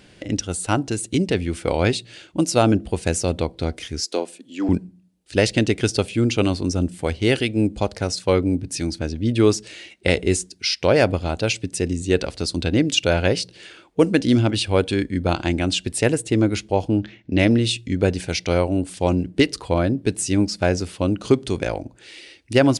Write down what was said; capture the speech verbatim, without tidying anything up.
interessantes Interview für euch, und zwar mit Professor Doktor Christoph Jun. Vielleicht kennt ihr Christoph Jun schon aus unseren vorherigen Podcast-Folgen bzw. Videos. Er ist Steuerberater, spezialisiert auf das Unternehmenssteuerrecht, und mit ihm habe ich heute über ein ganz spezielles Thema gesprochen, nämlich über die Versteuerung von Bitcoin bzw. von Kryptowährung. Wir haben uns